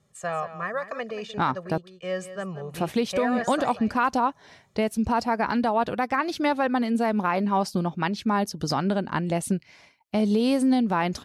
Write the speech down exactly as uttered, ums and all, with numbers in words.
Ah, Verpflichtung und auch ein Kater, der jetzt ein paar Tage andauert oder gar nicht mehr, weil man in seinem Reihenhaus nur noch manchmal zu besonderen Anlässen erlesenen Wein trinkt.